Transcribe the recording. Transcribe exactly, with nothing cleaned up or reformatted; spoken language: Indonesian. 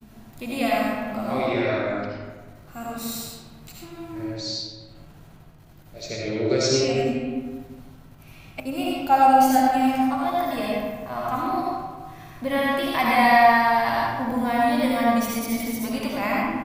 Jadi ya kalau oh, iya. harus yes. Kasian juga sih. Ini kalau misalnya apa tadi ya, uh, kamu berarti ada hubungannya dengan bisnis-bisnis begitu kan?